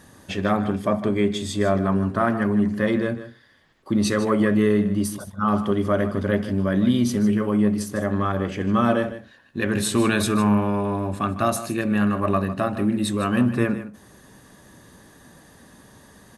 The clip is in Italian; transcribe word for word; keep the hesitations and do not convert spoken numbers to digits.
piace tanto il fatto che ci sia la montagna con il trail, quindi se hai voglia di, di stare in alto, di fare ecco trekking vai lì, se invece hai voglia di stare a mare c'è il mare, le persone sono fantastiche, me ne hanno parlato in tante, quindi sicuramente